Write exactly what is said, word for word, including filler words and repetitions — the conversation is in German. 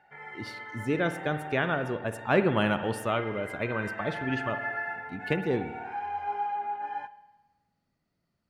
Ich sehe das ganz gerne, also als allgemeine Aussage oder als allgemeines Beispiel würde ich mal, kennt ihr